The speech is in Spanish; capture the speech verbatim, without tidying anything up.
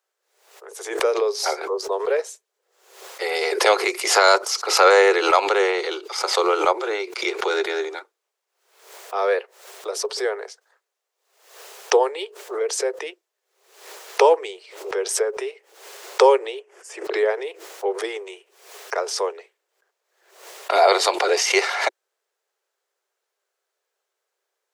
¿Necesitas los, los nombres? Eh, tengo que quizás saber el nombre, el, o sea, solo el nombre, y quién podría adivinar. A ver, las opciones. Tony Vercetti, Tommy Vercetti, Tony Cipriani o Vini Calzone. Ahora son parecidas.